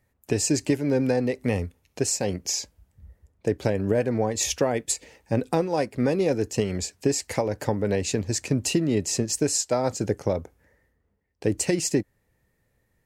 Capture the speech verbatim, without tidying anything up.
This has given them their nickname, the Saints. They play in red and white stripes, and unlike many other teams, this colour combination has continued since the start of the club. They tasted